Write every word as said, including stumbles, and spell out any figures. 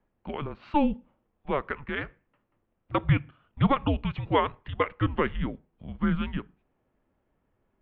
gọi là sâu và cặn kẽ. Đặc biệt, nếu bạn đầu tư chứng khoán thì bạn cần phải hiểu về doanh nghiệp.